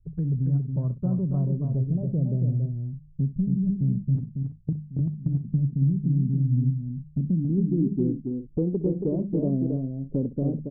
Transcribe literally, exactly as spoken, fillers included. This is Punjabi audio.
ਪਿੰਡ ਦੀਆਂ ਔਰਤਾਂ ਦੇ ਬਾਰੇ ਵੀ ਦੱਸਣਾ ਚਾਹੁੰਦਾ ਹਾਂ। ਇੱਥੇ ਦੀਆਂ ਔਰਤਾਂ ਅਤੇ ਮਿਲ ਜੁਲ ਕੇ ਪਿੰਡ ਦੇ ਚੌਕ ਚੌਰਾਹਿਆਂ, ਸੜਕਾਂ